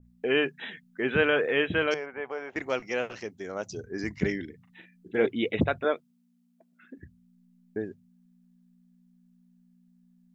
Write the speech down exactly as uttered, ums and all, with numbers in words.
Eh, eso, es lo, eso es lo que te puede decir cualquier argentino, macho. Es increíble. Pero, y está todo...